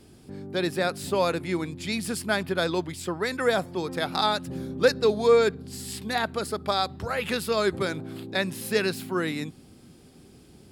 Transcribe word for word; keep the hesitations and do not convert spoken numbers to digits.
that is outside of you. In Jesus' name today, Lord, we surrender our thoughts, our hearts. Let the word snap us apart, break us open, and set us free. In